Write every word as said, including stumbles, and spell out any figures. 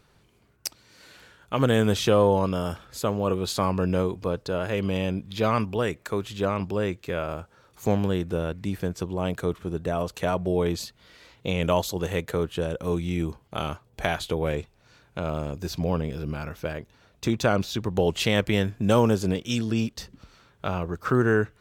I'm going to end the show on a somewhat of a somber note, but uh, hey, man, John Blake, Coach John Blake, uh, formerly the defensive line coach for the Dallas Cowboys and also the head coach at O U, uh, passed away uh, this morning, as a matter of fact. Two-time Super Bowl champion, known as an elite uh, recruiter,